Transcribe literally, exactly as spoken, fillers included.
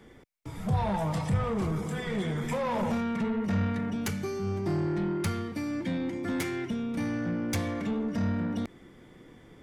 One, two, three, four.